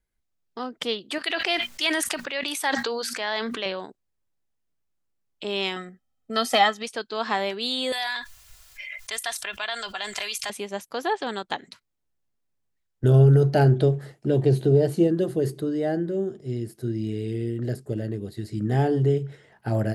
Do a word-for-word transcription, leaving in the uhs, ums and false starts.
Ok, yo creo que tienes que priorizar tu búsqueda de empleo. Em, no sé, ¿has visto tu hoja de vida? ¿Te estás preparando para entrevistas y esas cosas o no tanto? No, no tanto. Lo que estuve haciendo fue estudiando. Eh, estudié en la Escuela de Negocios INALDE. Ahora